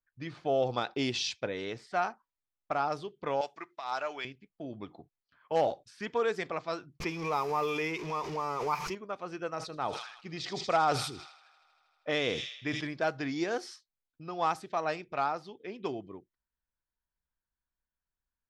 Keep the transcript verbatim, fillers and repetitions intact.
de forma expressa, prazo próprio para o ente público. Ó, se, por exemplo, ela faz, tem lá uma lei, uma, uma, um artigo da Fazenda Nacional que diz que o prazo é de trinta dias, não há se falar em prazo em dobro.